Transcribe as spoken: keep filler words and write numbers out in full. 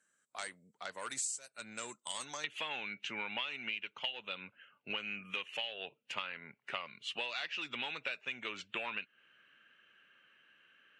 I, I've already set a note on my phone to remind me to call them when the fall time comes. Well, actually, the moment that thing goes dormant,